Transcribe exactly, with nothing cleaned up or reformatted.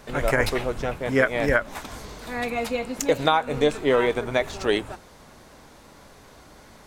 Okay. He'll jump in. Yep, the end. Yep. All right, guys. Yeah, just if not in this area, then the next street.